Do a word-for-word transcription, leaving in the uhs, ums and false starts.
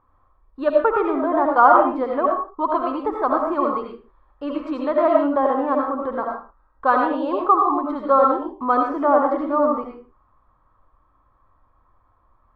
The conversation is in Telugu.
ఎప్పటి నుండో నా కారు ఇంజన్లో ఒక వింత సమస్య ఉంది. ఇది చిన్నదే అయి ఉండాలని అనుకుంటున్నా, కానీ ఏం కొంప ముంచుద్దో అని మనసులో అలజడిగా ఉంది.